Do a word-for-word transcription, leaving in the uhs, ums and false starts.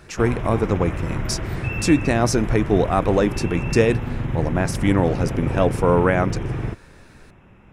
over the weekend. two thousand people are believed to be dead, while a mass funeral has been held for around